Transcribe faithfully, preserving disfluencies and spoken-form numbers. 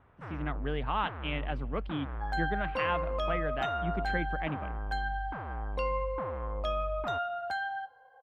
season out really hot, and as a rookie, you're going to have a player that you could trade for anybody.